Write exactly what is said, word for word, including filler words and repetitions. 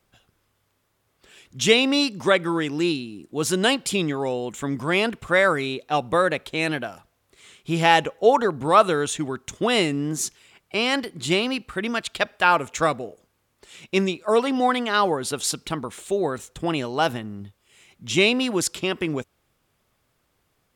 Jamie Gregory Lee was a nineteen-year-old from Grande Prairie, Alberta, Canada. He had older brothers who were twins, and Jamie pretty much kept out of trouble. In the early morning hours of September fourth, twenty eleven, Jamie was camping with